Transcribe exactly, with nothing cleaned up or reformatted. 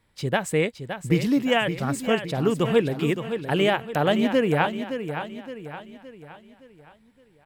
ᱪᱮᱫᱟᱜ ᱥᱮ ᱵᱤᱡᱽᱞᱤ ᱨᱮᱭᱟᱜ ᱴᱨᱟᱱᱥᱯᱷᱟᱨ ᱪᱟᱹᱞᱩ ᱫᱚᱦᱚᱭ ᱞᱟᱹᱜᱤᱫ ᱟᱞᱮᱭᱟᱜ ᱛᱟᱞᱟ ᱧᱤᱫᱟᱹ ᱨᱮᱭᱟᱜ